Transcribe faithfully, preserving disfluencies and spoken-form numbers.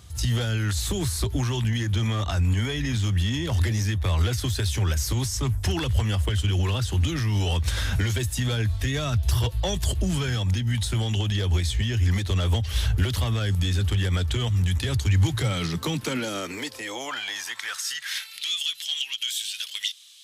Festival Sauce aujourd'hui et demain à Nueil-les-Aubiers, organisé par l'association La Sauce. Pour la première fois, elle se déroulera sur deux jours. Le festival Théâtre Entre Ouvert débute ce vendredi à Bressuire. Il met en avant le travail des ateliers amateurs du théâtre du Bocage. Quant à la météo, les éclaircies devraient prendre le dessus cet après-midi.